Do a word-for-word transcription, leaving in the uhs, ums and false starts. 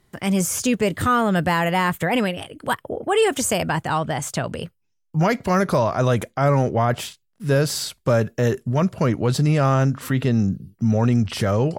and his stupid column about it after. Anyway, what, what do you have to say about all this, Toby? Mike Barnicle, I like, I don't watch this, but at one point, wasn't he on freaking Morning Joe